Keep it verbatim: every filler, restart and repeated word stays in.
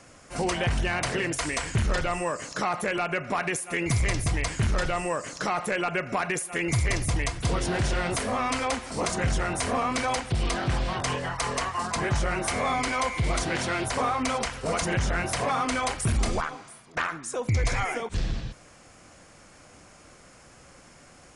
Who they can't glimpse me. Furthermore, cartel of the baddest thing since me. Furthermore, cartel of the baddest thing since me. Watch me transform now. Watch me transform now. Me transform now. Watch me transform now. Watch me transform now. Whack, bang, so fit, so.